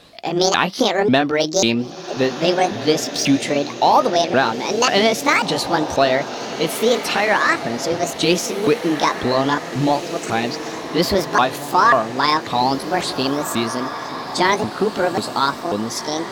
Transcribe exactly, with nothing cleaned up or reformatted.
I mean, I can't remember a game that they went this putrid all the way around. And, that, and it's not just one player, it's the entire offense. It was Jason Witten got blown up multiple times. This was by far Lyle Collins' worst game this season. Jonathan Cooper was awful in this game.